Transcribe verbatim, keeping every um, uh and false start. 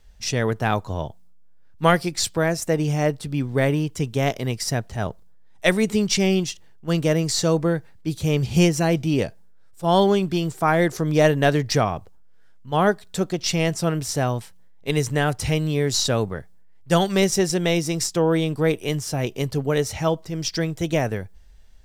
share with alcohol. Mark expressed that he had to be ready to get and accept help. Everything changed when getting sober became his idea, following being fired from yet another job. Mark took a chance on himself and is now ten years sober. Don't miss his amazing story and great insight into what has helped him string together